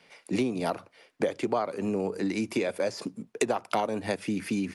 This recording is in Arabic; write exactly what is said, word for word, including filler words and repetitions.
لينير، باعتبار انه الاي تي اف اس اذا تقارنها في في